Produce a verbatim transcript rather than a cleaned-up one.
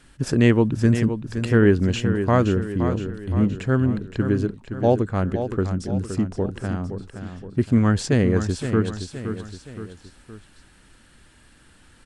This enabled Vincent to carry his mission farther afield, and he determined to visit all the convict prisons in the seaport towns, picking Marseille as his first.